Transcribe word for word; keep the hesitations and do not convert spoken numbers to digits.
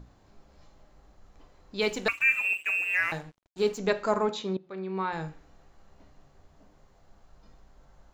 Я тебя... Я тебя, короче, не понимаю.